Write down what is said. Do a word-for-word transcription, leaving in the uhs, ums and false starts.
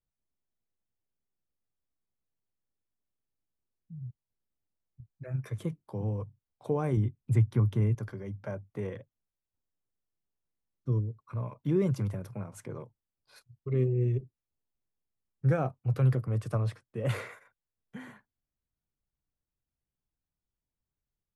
なんか結構怖い絶叫系とかがいっぱいあって、そう、あの、遊園地みたいなとこなんですけど、これがもうとにかくめっちゃ楽しくて